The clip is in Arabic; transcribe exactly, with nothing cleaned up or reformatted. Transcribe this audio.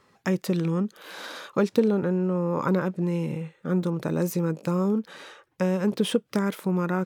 قايتلن قُلتلن إنّو أنا ابني عنده متلازمة داون، أنتو شو بتعرفوا مرات